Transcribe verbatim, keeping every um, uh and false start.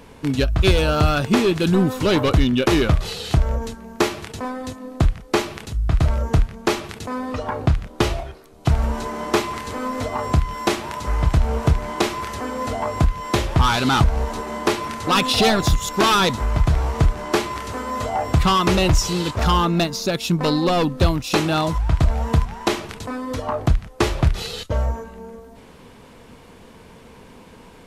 In your ear, hear the new flavor in your ear. Alright, I'm out. Like, share, and subscribe. Comments in the comment section below, don't you know?